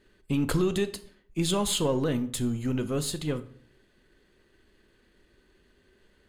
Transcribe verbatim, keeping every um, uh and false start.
Included is also a link to University of